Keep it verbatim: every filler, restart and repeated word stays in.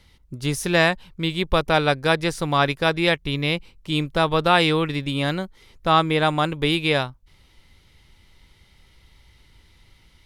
जिसलै मिगी पता लग्गा जे समारिका दी हट्टी ने कीमतां बधाई ओड़ी दियां न तां मेरा मन बेही गेआ।